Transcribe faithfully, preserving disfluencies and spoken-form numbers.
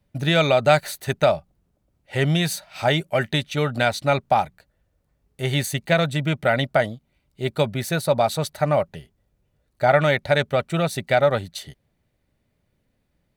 କେନ୍ଦ୍ରୀୟ ଲଦାଖସ୍ଥିତ Hemis high altitude national park ଏହି ଶିକାରଜୀବୀ ପ୍ରାଣୀ ପାଇଁ ଏକ ବିଶେଷ ବାସସ୍ଥାନ ଅଟେ କାରଣ ଏଠାରେ ପ୍ରଚୁର ଶିକାର ରହିଛି ।